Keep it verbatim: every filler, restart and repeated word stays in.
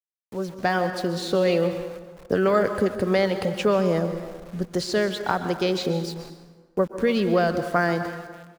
was bound to the soil. The Lord could command and control him, but the serf's obligations were pretty well defined.